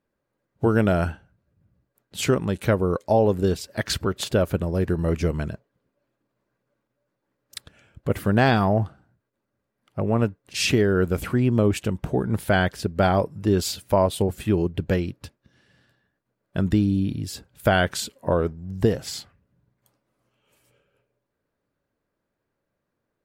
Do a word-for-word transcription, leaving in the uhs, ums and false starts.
We're going to certainly cover all of this expert stuff in a later Mojo Minute. But for now, I want to share the three most important facts about this fossil fuel debate. And these facts are this.